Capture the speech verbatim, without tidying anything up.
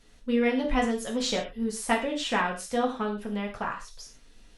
We were in the presence of a ship whose severed shrouds still hung from their clasps.